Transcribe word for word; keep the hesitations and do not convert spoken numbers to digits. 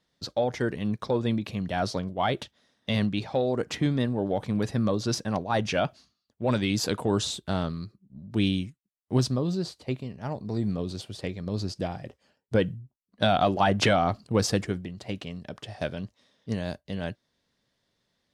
was altered and clothing became dazzling white. And behold, two men were walking with him, Moses and Elijah. One of these, of course, um, we was Moses taken. I don't believe Moses was taken. Moses died, but uh, Elijah was said to have been taken up to heaven in a in a